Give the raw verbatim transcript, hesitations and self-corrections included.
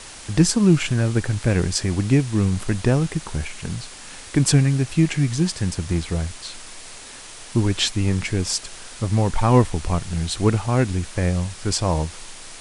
The dissolution of the Confederacy would give room for delicate questions concerning the future existence of these rights, which the interest of more powerful partners would hardly fail to solve.